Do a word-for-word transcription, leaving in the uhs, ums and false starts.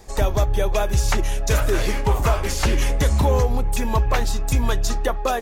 Tawapya wabishi, just a hip hop wabishi. Teko mutima panshi tima chita